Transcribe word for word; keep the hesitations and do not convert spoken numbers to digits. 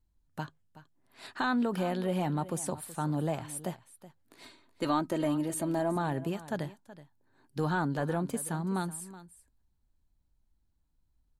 Han låg hellre hemma på soffan och läste. Det var inte längre som när de arbetade. Då handlade de tillsammans.